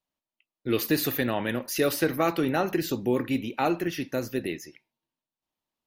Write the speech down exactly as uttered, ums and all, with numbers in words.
Lo stesso fenomeno si è osservato in altri sobborghi di altre città svedesi.